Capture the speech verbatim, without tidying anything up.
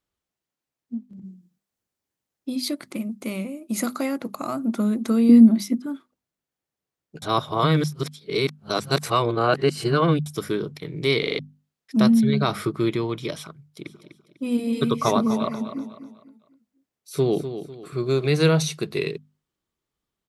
うんうん。飲食店って居酒屋とか、どうどういうのしてたの？とフード店で、ふたつめがうん。ふぐ料理屋さんっていう、ちょっとええ、す変わったごい。そう、ふぐ珍しくて